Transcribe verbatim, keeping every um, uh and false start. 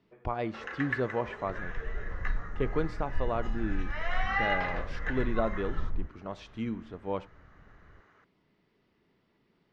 pais, tios, avós fazem. Que é quando se está a falar de, da escolaridade deles, tipo os nossos tios, avós,